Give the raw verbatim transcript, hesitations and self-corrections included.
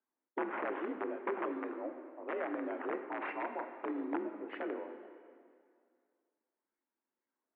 Il s'agit de la deuxième maison réaménagée en chambre féminine chaleureuses.